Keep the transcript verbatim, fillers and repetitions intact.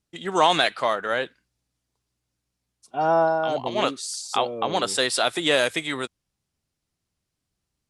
You were on that card, right? Uh, I want to. So. I, I want to say so. I think. Yeah, I think you were.